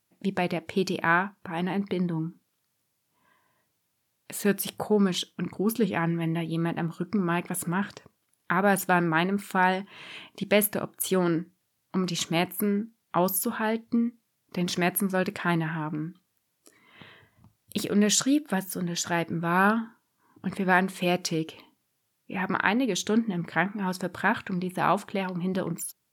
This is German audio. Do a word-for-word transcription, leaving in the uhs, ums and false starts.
wie bei der P D A bei einer Entbindung. Es hört sich komisch und gruselig an, wenn da jemand am Rückenmark was macht, aber es war in meinem Fall die beste Option, um die Schmerzen auszuhalten, denn Schmerzen sollte keiner haben. Ich unterschrieb, was zu unterschreiben war, und wir waren fertig. Wir haben einige Stunden im Krankenhaus verbracht, um diese Aufklärung hinter uns